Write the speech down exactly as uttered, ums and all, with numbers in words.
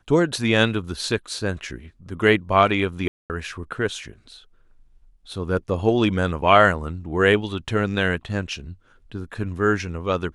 Towards the end of the sixth century, the great body of the Irish were Christians, so that the holy men of Ireland were able to turn their attention to the conversion of other